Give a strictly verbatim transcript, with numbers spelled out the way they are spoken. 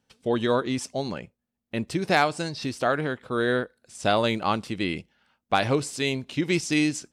for your ease only. In two thousand, she started her career selling on T V by hosting Q V C's